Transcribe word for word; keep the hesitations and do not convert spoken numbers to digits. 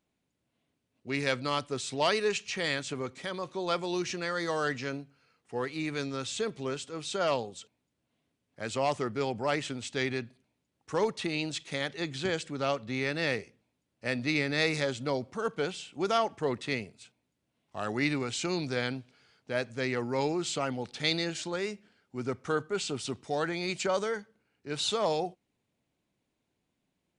We have not the slightest chance of a chemical evolutionary origin for even the simplest of cells. As author Bill Bryson stated, proteins can't exist without D N A, and D N A has no purpose without proteins. Are we to assume then that they arose simultaneously with the purpose of supporting each other? If so,